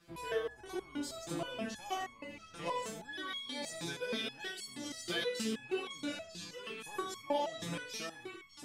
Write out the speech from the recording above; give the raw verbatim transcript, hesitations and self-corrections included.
care of the coolness is the other time. It's really easy today to make some mistakes and doing that. So very first, always make sure that